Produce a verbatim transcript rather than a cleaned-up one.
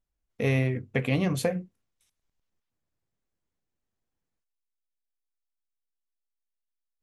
eh, pequeña, no sé.